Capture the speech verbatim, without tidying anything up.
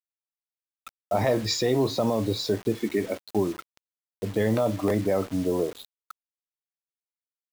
I have disabled some of the certificate at work, but they're not grayed out in the list.